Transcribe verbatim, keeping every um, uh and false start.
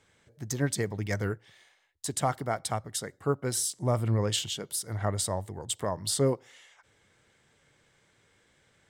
the dinner table together to talk about topics like purpose, love, and relationships, and how to solve the world's problems. So